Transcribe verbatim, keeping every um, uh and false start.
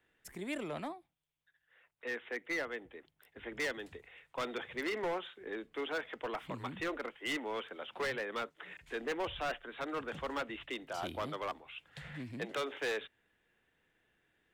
escribirlo, ¿no? Efectivamente, efectivamente. Cuando escribimos, eh, tú sabes que por la formación uh-huh. que recibimos en la escuela y demás, tendemos a expresarnos de forma distinta sí. a cuando hablamos. Uh-huh. Entonces,